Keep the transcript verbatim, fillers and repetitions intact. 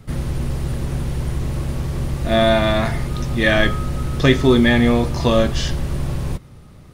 Uh, yeah, I play fully manual, clutch.